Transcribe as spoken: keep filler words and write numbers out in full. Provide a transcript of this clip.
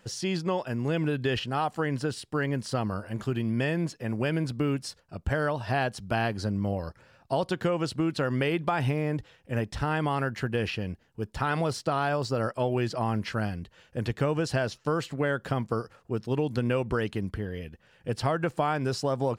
seasonal and limited edition offerings this spring and summer, including men's and women's boots, apparel, hats, bags, and more. Altacovis boots are made by hand in a time-honored tradition with timeless styles that are always on trend. And Tecovas has first wear comfort with little to no break-in period. It's hard to find this level of